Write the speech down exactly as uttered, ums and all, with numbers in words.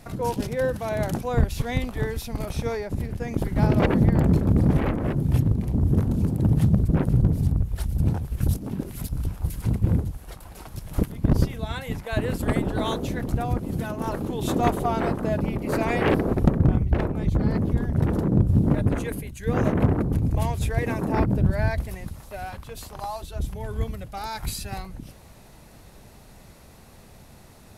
Over here by our Polaris Rangers, and we'll show you a few things we got over here. You can see Lonnie's got his Ranger all tricked out. He's got a lot of cool stuff on it that he designed. Um, he's got a nice rack here. We've got the Jiffy drill that mounts right on top of the rack, and it uh, just allows us more room in the box. Um,